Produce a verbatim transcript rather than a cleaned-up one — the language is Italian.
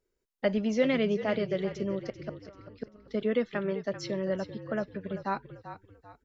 La divisione ereditaria delle tenute causa anche un'ulteriore frammentazione della piccola proprietà.